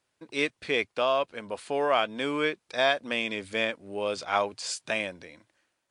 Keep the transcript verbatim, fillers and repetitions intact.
It picked up, and before I knew it, that main event was outstanding.